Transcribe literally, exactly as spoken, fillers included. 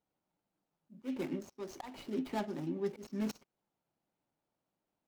Dickens was actually travelling with his mistress.